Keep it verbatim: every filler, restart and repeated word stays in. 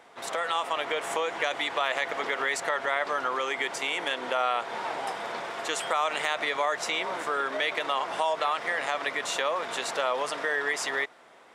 I'm starting off on a good foot, got beat by a heck of a good race car driver and a really good team, and uh, just proud and happy of our team for making the haul down here and having a good show. It just uh, wasn't very racy race.